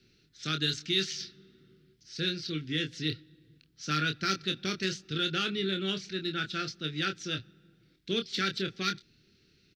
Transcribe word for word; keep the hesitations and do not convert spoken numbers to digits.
S-a deschis sensul vieții, s-a arătat că toate strădanile noastre din această viață, tot ceea ce fac